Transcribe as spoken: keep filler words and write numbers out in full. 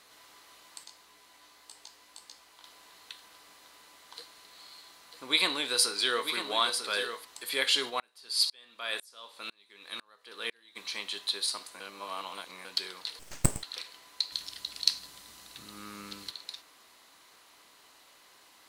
We can leave this at zero if we, we want, but if you actually want it to spin by itself and then you can interrupt it later, you can change it to something that I'm not going to do. Mm.